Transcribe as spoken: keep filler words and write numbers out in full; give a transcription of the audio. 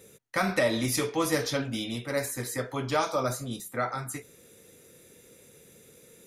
Cantelli si oppose a Cialdini per essersi appoggiato alla sinistra anziché